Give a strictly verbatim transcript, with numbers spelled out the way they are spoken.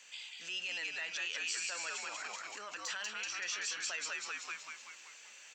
vegan and veggie, and so much more. You'll have a ton of nutritious and flavorful